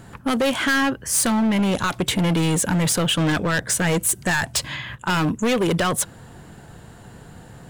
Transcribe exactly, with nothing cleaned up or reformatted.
Well, they have so many opportunities on their social network sites that um, really adults